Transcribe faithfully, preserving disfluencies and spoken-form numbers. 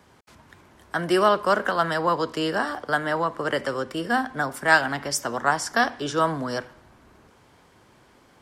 Em diu el cor que la meua botiga, la meua pobreta botiga, naufraga en aquesta borrasca i jo em muir.